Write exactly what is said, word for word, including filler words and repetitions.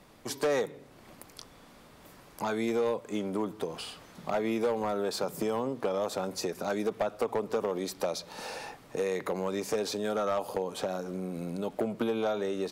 Usted, ha habido indultos, ha habido malversación que ha dado Sánchez, ha habido pacto con terroristas, eh, como dice el señor Araujo, o sea, no cumple las leyes.